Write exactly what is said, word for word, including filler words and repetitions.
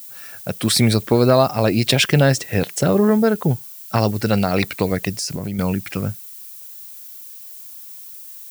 A tu si mi zodpovedala, ale je ťažké nájsť herca v Ružomberku? Alebo teda na Liptove, keď sa bavíme o Liptove?